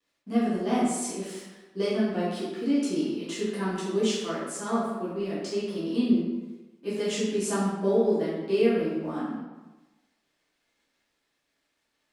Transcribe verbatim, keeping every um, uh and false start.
Nevertheless, if led by cupidity, it should come to wish for itself what we are taking in, if there should be some bold and daring one.